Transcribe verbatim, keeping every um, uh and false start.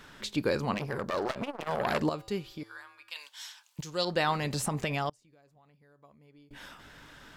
do you guys want to hear about? Let me know. I'd love to hear, and we can drill down into something else you guys want to hear about maybe.